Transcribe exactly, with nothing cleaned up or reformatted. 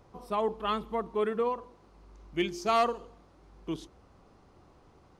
South Transport Corridor will serve to